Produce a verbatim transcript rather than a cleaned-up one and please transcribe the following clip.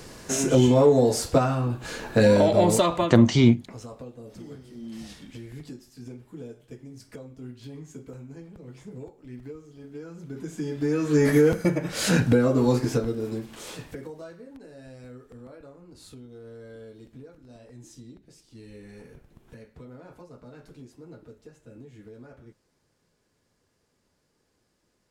Au moment où on se parle. Euh, on, on s'en reparle. Comme qui? On s'en parle tantôt. Okay. J'ai vu que tu utilisais beaucoup la technique du counter-jinx cette année. Okay. Oh, les Bills, les Bills, mettez ces Bills, les gars. Ben, hâte de voir ce que ça va donner. Fait qu'on dive in euh, right on sur euh, les playoffs de la N C A A parce que, euh, ben, premièrement, à force d'en parler à toutes les semaines dans le podcast cette année, j'ai vraiment appris.